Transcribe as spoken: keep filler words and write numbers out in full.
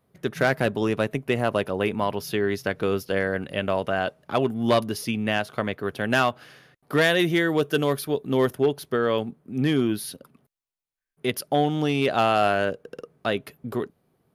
the track, I believe. I think they have like a late model series that goes there and, and all that. I would love to see NASCAR make a return. Now, granted, here with the North, North Wilkesboro news, it's only uh, like gr-